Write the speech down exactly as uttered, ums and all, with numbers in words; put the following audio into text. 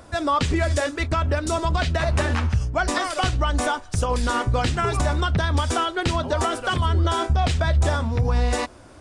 Them not fear them because them no more got dead then. Well, Esperanza, so now go nurse them. Not time at all, we know the rest of man not go bet them way.